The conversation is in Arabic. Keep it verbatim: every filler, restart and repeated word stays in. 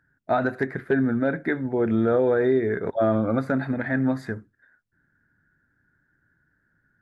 قاعد افتكر فيلم المركب واللي هو ايه، و- مثلا احنا رايحين مصيف.